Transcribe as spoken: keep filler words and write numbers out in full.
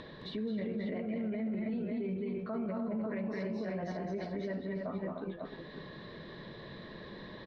juuniorite M M-i kange konkurentsi sellele võistlusele pakutud.